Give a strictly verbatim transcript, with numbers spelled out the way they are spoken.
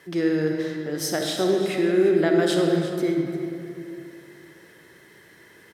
Euh, sachant que la majorité